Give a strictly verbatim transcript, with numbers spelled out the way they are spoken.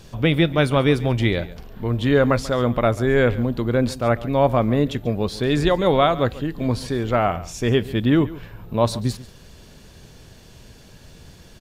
Bem-vindo mais uma vez, bom dia. Bom dia, Marcelo, é um prazer muito grande estar aqui novamente com vocês. E ao meu lado aqui, como você já se referiu, nosso vice